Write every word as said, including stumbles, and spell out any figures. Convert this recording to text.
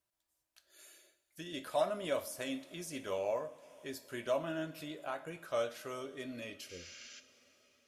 The economy of Saint Isidore is predominantly agricultural in nature.